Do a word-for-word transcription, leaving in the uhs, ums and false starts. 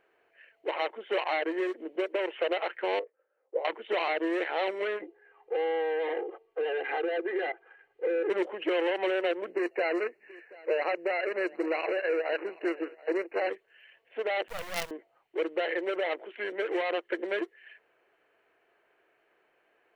waxaa ku soo caariyay muddo dhowr sano ah ka hor waxaa ku soo caariyay haan weyn oo haraadiga inuu ku jiro loo malaynayo muddo taallay hadda inay bilaacday ay arrinteedu taagan tahay sidaas ayaan warbaahinada aan ku siinay waana tagnay